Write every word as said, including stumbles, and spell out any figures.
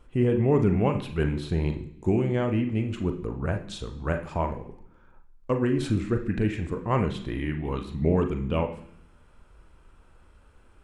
He had more than once been seen going out evenings with the Rats of Rat Hollow, a race whose reputation for honesty was more than doubtful.